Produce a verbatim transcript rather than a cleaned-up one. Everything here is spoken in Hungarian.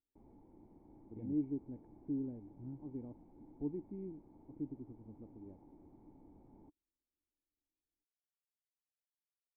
A nézőknek főleg azért az pozitív, a kritikusok azok le fogják